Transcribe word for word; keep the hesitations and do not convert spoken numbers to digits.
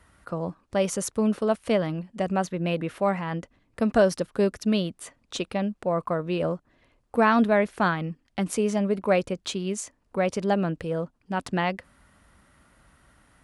Place a spoonful of filling that must be made beforehand, composed of cooked meat, chicken, pork or veal, ground very fine and seasoned with grated cheese, grated lemon peel, nutmeg,